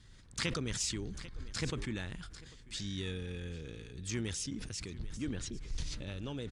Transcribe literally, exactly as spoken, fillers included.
très commerciaux, très populaires. Puis, euh, Dieu merci, parce que, Dieu merci. Euh, non, mais